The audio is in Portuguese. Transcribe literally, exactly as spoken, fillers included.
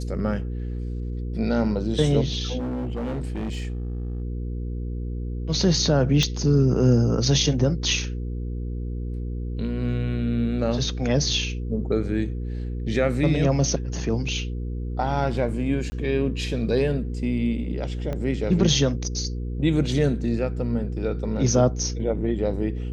também. Não, mas este filme Tens. já não me fiz. Não sei se já viste uh, As Ascendentes. Hum, Não sei não, se conheces. nunca vi. Já vi Também é um. uma saga de filmes. Ah, já vi os que é o Descendente e acho que já vi, já vi. Divergente. Divergente, exatamente, exatamente. Exato. Já vi, já vi.